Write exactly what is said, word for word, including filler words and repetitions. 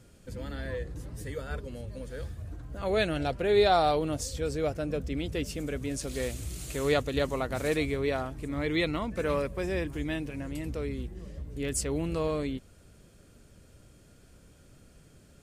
¿La semana se iba a dar como, como se dio? No, bueno, en la previa uno, yo soy bastante optimista y siempre pienso que, que voy a pelear por la carrera y que, voy a, que me va a ir bien, ¿no? Pero después del primer entrenamiento y, y el segundo... y